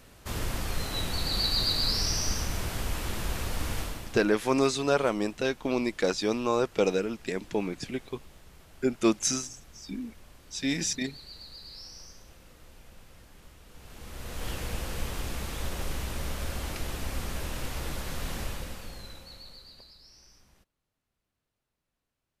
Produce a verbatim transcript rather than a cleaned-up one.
El teléfono es una herramienta de comunicación, no de perder el tiempo, ¿me explico? Entonces, sí, sí, sí.